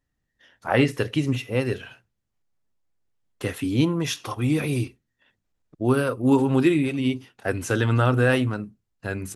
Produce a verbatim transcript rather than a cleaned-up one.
عايز تركيز مش قادر. كافيين مش طبيعي. و... و- والمدير يقول لي ايه، هنسلم النهارده يا ايمن. هنسلم